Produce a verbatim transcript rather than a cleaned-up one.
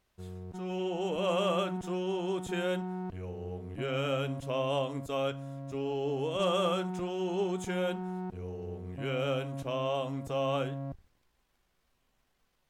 主恩主权永远常在，主恩主权永远常在。